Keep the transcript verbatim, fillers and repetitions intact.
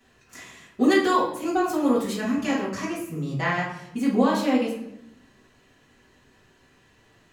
오늘도 생방송으로 두 시간 함께 하도록 하겠습니다. 이제 뭐 하셔야겠어요?